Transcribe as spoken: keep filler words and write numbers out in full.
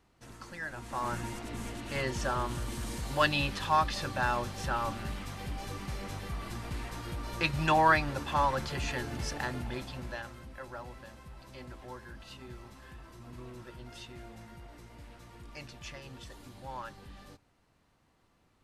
clear enough on is um, when he talks about um, ignoring the politicians and making them irrelevant in order to move into into change that you want.